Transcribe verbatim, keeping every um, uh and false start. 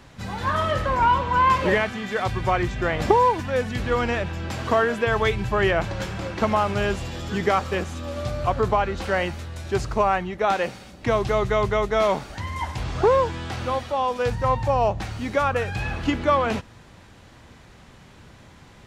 Oh, it's the wrong way. You're gonna have to use your upper body strength. Woo, Liz, you're doing it. Carter's there waiting for you. Come on, Liz, you got this. Upper body strength, just climb, you got it. Go, go, go, go, go. Woo, don't fall, Liz, don't fall. You got it, keep going.